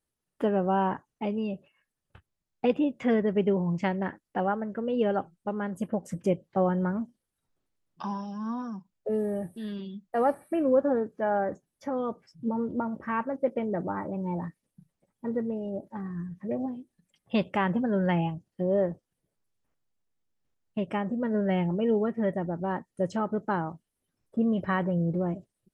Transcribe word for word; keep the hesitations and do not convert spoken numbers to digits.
จะแบบว่าไอ้นี่ไอ้ที่เธอจะไปดูของฉันอะแต่ว่ามันก็ไม่เยอะหรอกประมาณสิบหกสิบเจ็ดตอนมั้งอ๋อเอออืมแต่ว่าไม่รู้ว่าเธอจะชอบบางบางพาร์ทมันจะเป็นแบบว่ายังไงล่ะมันจะมีอ่าเขาเรียกว่าเหตุการณ์ที่มันรุนแรงเออเหตุการณ์ที่มันรุนแรงอะไม่รู้ว่าเธอจะแบบว่าจะชอบหรือเปล่าที่มีพาร์ทอย่างนี้ด้วย